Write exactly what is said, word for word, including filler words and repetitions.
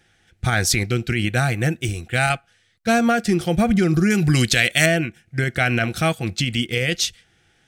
ผ่านเสียงดนตรีได้นั่นเองครับการมาถึงของภาพยนตร์เรื่อง Blue Giant โดยการนำเข้าของ จี ดี เอช